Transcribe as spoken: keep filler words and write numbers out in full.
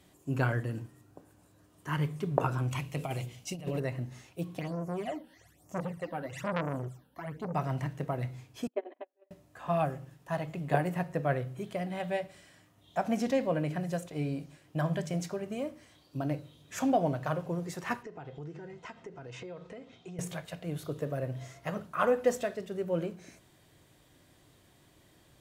Garden, তার একটি বাগান থাকতে পারে। চিন্তা করে দেখেন, এই ক্যান দিয়ে কি থাকতে পারে? তার একটি বাগান থাকতে পারে। হি ক্যান হ্যাভ এ কার, তার একটি গাড়ি থাকতে পারে। হি ক্যান হ্যাভ এ, আপনি যেটাই বলেন এখানে জাস্ট এই নাউনটা চেঞ্জ করে দিয়ে মানে সম্ভাবনা কারো কোনো কিছু থাকতে পারে, অধিকারে থাকতে পারে, সেই অর্থে এই স্ট্রাকচারটা ইউজ করতে পারেন। এখন আরও একটা স্ট্রাকচার যদি বলি,